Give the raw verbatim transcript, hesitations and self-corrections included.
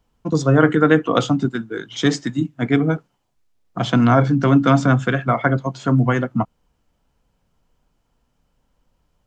شنطة صغيرة كده اللي هي بتبقى شنطة ال- الشيست دي هجيبها، عشان عارف انت وانت مثلا في رحلة او حاجة تحط فيها موبايلك مع.